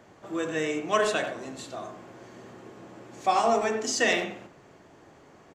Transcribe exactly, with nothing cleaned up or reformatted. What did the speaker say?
With a motorcycle install. Follow it the same.